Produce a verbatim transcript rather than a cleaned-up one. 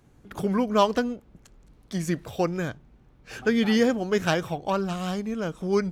คุมลูกน้องตั้งกี่สิบคนน่ะแล้วอยู่ดีให้ผมไปขายของออนไลน์นี่แหละคุณ